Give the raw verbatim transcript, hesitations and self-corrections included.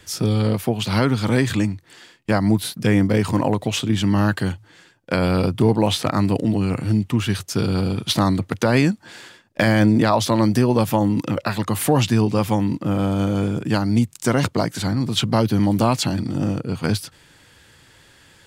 Uh, volgens de huidige regeling ja, moet D N B gewoon alle kosten die ze maken uh, doorbelasten aan de onder hun toezicht uh, staande partijen. En ja, als dan een deel daarvan, eigenlijk een fors deel daarvan, uh, ja, niet terecht blijkt te zijn, omdat ze buiten hun mandaat zijn uh, geweest.